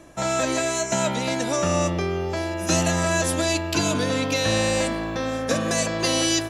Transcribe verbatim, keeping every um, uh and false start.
loving hope that eyes will come again and make me